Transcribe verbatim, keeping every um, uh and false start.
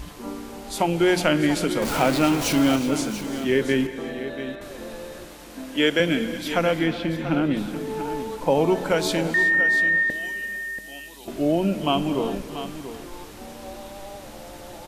성도의 삶에 있어서 가장 중요한 것은 예배. 예배는 살아계신 하나님, 거룩하신 온 마음으로